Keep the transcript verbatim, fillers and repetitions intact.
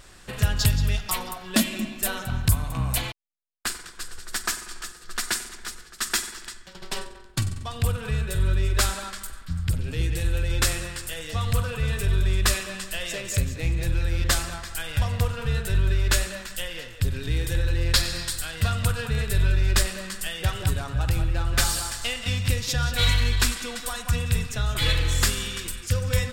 Check me out later. Uh-huh. Bang what a little leader. What a little leader. Bang what a little leader. Sing sing ding little leader. Bang what a little leader. Little little leader. Bang what a little leader. Dang dang ding dang dang. Education is the key to fighting literacy. So when